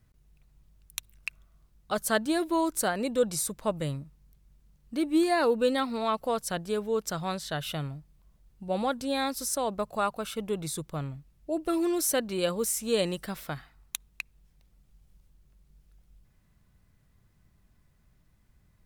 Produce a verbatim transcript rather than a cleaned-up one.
Ɔtadeɛ Volta ne do di supɔ bɛn. Da biara a wobenya ho akɔ Ɔtadeɛ Volta hɔ nsrahwɛ no, bɔ mmɔden ara nso sɛ wobɛkɔ akɔhwɛ do di supɔ no. Wobɛhunu sɛdeɛ ɛhɔ si yɛ ani kafa.